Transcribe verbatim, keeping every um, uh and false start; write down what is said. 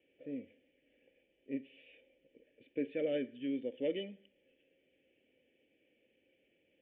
thing. It's specialized use of logging.